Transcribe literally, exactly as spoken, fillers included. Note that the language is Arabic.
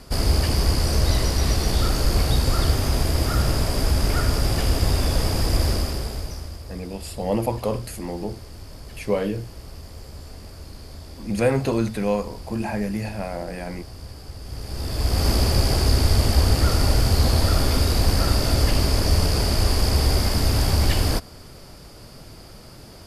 يعني بص، هو انا فكرت في الموضوع شويه، زي ما انت قلت اللي هو كل حاجه ليها يعني.